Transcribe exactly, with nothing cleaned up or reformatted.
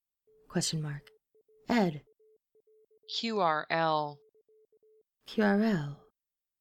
Question mark. Ed. Q R L. Q R L.